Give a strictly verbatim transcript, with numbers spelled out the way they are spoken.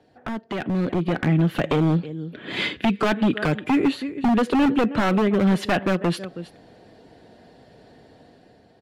og dermed ikke egnet for alle. Vi kan godt lide et godt gys, men hvis du nu bliver påvirket og har svært ved at ryste